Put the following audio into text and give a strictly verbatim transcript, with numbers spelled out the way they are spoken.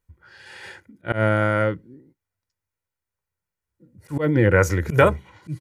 А... Това ми е разликата. Да.